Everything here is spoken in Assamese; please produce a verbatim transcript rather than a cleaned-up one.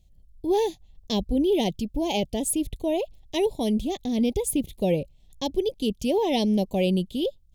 ৱাহ! আপুনি ৰাতিপুৱা এটা শ্বিফ্ট কৰে আৰু সন্ধিয়া আন এটা শ্বিফ্ট কৰে। আপুনি কেতিয়াও আৰাম নকৰে নেকি?